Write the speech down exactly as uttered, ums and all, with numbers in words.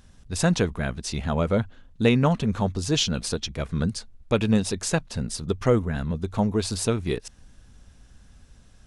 The centre of gravity, however, lay not in composition of such a government, but in its acceptance of the programme of the Congress of Soviets.